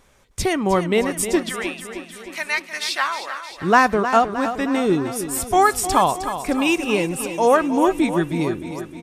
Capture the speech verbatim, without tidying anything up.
Ten more Ten minutes more to dream. Connect the shower. Lather, Lather up, up with the news, sports talk, talk comedians, or movie reviews.